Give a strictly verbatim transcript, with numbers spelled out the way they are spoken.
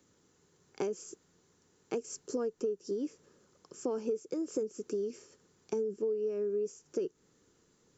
as exploitative for his insensitive and voyeuristic